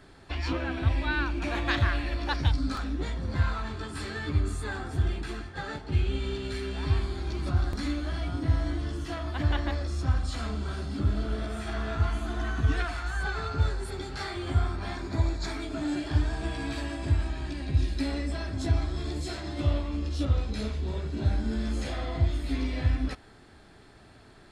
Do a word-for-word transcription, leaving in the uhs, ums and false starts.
เอาละน้องว่า